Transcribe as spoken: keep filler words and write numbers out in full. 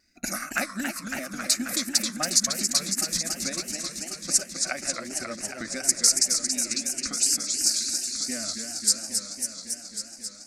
I agree with you. I have two fifteen. My fifteen for Tampa Bay. What's that? I had to look it up real quick. That's sixty-eight percent. Yeah.